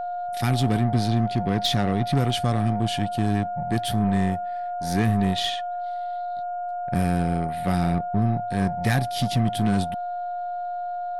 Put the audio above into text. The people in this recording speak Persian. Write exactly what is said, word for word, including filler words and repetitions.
فرض رو بر این بذاریم که باید شرایطی براش فراهم باشه که بتونه ذهنش و اون درکی که میتونه از